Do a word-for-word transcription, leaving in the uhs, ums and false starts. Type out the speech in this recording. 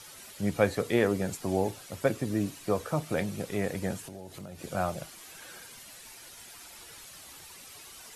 and you place your ear against the wall, effectively you're coupling your ear against the wall to make it louder.